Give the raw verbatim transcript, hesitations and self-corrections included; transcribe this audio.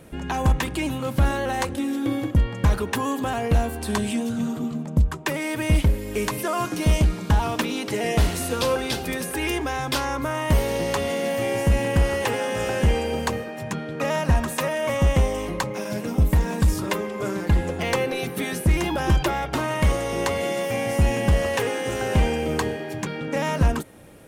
Our picking go find like you. I go prove my love to you. Baby, it's okay, I'll be there. So if you see my mama, eh, tell I'm saying I don't find somebody. And if you see my papa, eh, tell I'm